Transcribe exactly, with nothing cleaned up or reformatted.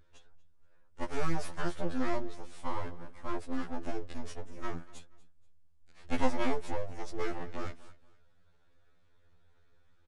But there is oftentimes the fun that comes not with the intention of the art. It doesn't answer with its matter of life.